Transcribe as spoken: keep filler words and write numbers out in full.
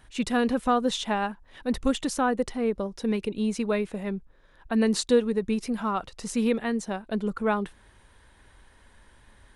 She turned her father's chair and pushed aside the table to make an easy way for him, and then stood with a beating heart to see him enter and look around.